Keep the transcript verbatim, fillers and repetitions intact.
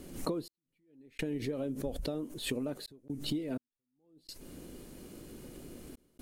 constitue un échangeur important sur l'axe routier entre Mons